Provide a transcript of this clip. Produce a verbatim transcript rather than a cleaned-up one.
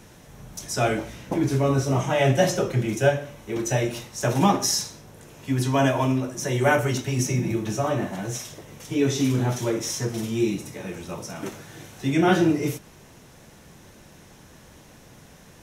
So if you were to run this on a high-end desktop computer, it would take several months. If you were to run it on, say, your average P C that your designer has, he or she would have to wait several years to get those results out. So you can imagine if